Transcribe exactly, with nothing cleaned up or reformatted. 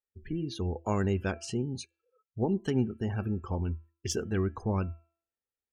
Therapies or R N A vaccines, one thing that they have in common is that they require